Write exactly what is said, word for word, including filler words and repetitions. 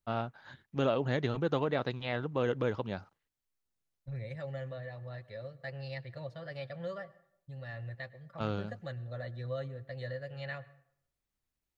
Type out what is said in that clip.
À, bơi lội cũng thế thì không biết tôi có đeo tai nghe lúc bơi bơi được không nhỉ? Tôi nghĩ không nên bơi đâu, bơi kiểu tai nghe thì có một số tai nghe chống nước ấy, nhưng mà người ta cũng không khuyến Ờ, khích mình gọi là vừa bơi vừa tăng giờ để tai nghe đâu.